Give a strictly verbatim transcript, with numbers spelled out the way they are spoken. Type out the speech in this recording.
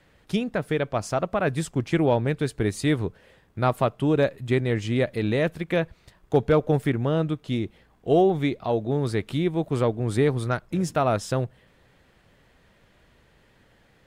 quinta-feira passada para discutir o aumento expressivo na fatura de energia elétrica. Copel confirmando que houve alguns equívocos, alguns erros na instalação